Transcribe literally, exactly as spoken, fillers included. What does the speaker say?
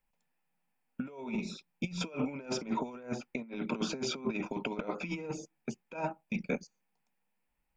Louis hizo algunas mejoras en el proceso de fotografías estáticas.